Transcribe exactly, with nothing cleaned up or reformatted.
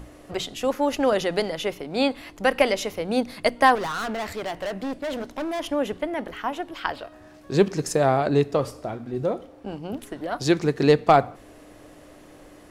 باش نشوفوا شنو جاب لنا شيف امين. تبارك الله شيف امين، الطاوله عامره خيرات ربي. تنجم تقول لنا شنو جبت لنا بالحاجه بالحاجه؟ جبت لك ساعه لي توست تاع البليدور. اها سي بيان. جبت لك لي بات